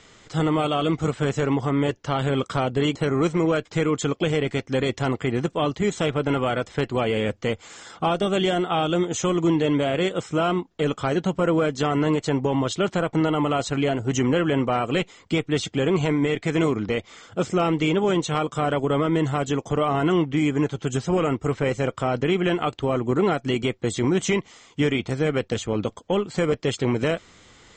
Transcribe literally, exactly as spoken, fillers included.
Tanımal alim Profesör Muhammed Tahir Kadri terörizm we terörçülükli hereketleri tanqid edip altı yüz sayfadan ibaret fetwa ýaýatdy. Ada gelýän alim şol günden bäri İslam el-Kaide topary we janyň geçen bombaçylar tarapyndan amal aşyrylýan hüjümler bilen bagly gepleşikleriň hem merkezine urildi. İslam dini boýunça halkara gurama Menhajul Kur'anyň düýbini tutucusy bolan Profesör Kadri bilen aktual gurun atly gepleşigimiz üçin ýöri tezebetdeş bolduk. Ol sebetdeşligimize